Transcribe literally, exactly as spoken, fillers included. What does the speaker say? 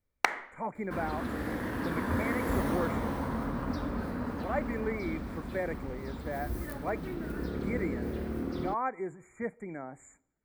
talking about the mechanics of worship. What I believe prophetically is that, like Gideon, God is shifting us